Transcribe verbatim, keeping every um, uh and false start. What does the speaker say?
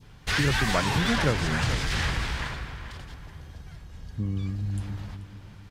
이가 좀 많이 힘들더라고요. 음...